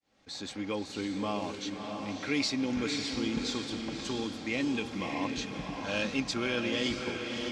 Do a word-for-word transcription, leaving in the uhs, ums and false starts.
As we go through March, increasing numbers as we sort of towards the end of March uh, into early April.